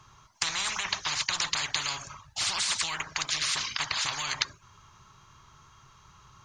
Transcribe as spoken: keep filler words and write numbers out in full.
They named it after the title of Horsford position at Harvard.